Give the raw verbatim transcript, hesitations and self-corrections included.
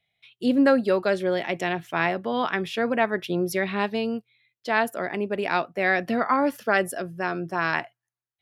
Even though yoga is really identifiable, I'm sure whatever dreams you're having, Jess, or anybody out there, there are threads of them that